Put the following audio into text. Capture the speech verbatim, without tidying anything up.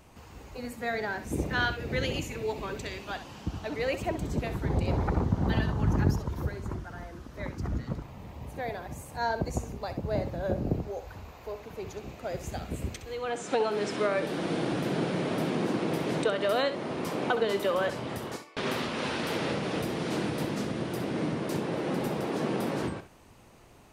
It is very nice. Um, really easy to walk on too, but I'm really tempted to go for a dip. I know the water's absolutely freezing, but I am very tempted. It's very nice. Um, this is like where the walk for Cathedral Cove starts. I really want to swing on this rope. Do I do it? I'm gonna do it.